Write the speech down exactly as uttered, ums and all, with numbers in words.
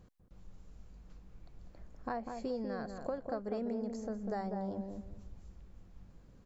афина сколько времени в создании